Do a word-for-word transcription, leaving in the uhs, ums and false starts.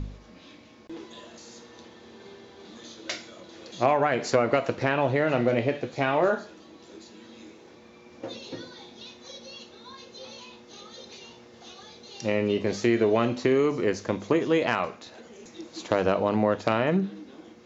All right, so I've got the panel here and I'm going to hit the power. And you can see the one tube is completely out. Let's try that one more time.